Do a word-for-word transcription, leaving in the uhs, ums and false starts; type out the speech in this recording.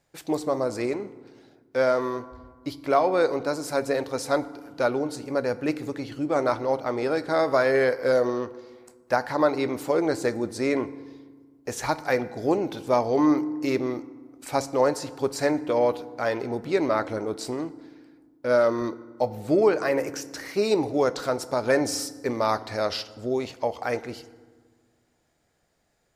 muss man mal sehen. Ähm, ich glaube, und das ist halt sehr interessant, da lohnt sich immer der Blick wirklich rüber nach Nordamerika, weil ähm, da kann man eben Folgendes sehr gut sehen. Es hat einen Grund, warum eben fast neunzig Prozent dort einen Immobilienmakler nutzen, ähm, obwohl eine extrem hohe Transparenz im Markt herrscht, wo ich auch eigentlich